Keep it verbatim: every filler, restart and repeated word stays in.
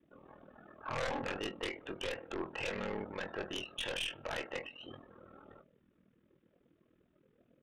How long does it take to get to Tamil Methodist Church by taxi?